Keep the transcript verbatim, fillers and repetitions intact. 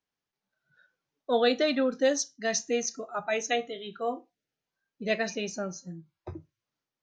Hogeita hiru urtez Gasteizko apaizgaitegiko irakaslea izan zen.